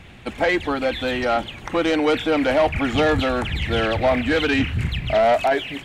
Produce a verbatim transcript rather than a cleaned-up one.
The paper that they uh, put in with them to help preserve their, their longevity, uh, I,